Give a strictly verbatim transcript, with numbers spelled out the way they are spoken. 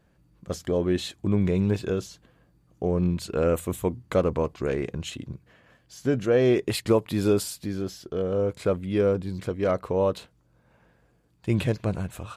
was, glaube ich, unumgänglich ist. Und äh, für Forgot About Dre entschieden. Still Dre, ich glaube, dieses, dieses äh, Klavier, diesen Klavierakkord, den kennt man einfach.